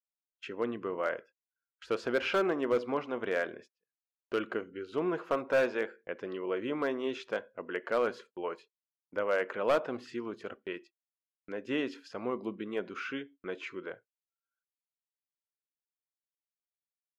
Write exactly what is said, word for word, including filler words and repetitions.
чего не бывает, что совершенно невозможно в реальности. Только в безумных фантазиях это неуловимое нечто облекалось в плоть, давая крылатым силу терпеть, надеясь в самой глубине души на чудо.